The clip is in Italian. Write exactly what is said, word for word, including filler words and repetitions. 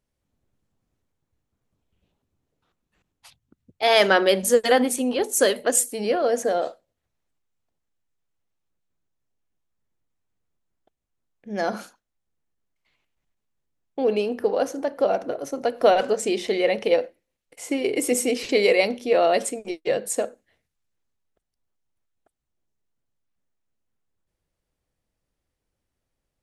Eh, ma mezz'ora di singhiozzo è fastidioso. No, un incubo, sono d'accordo, sono d'accordo, sì, scegliere anche io. Sì, sì, sì, scegliere anch'io il singhiozzo.